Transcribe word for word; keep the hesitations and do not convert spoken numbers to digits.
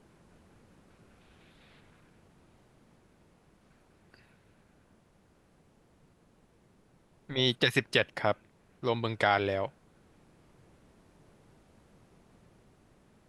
มีเจ็ดสิบเจ็ดครับรวมบึงกาฬแล้ว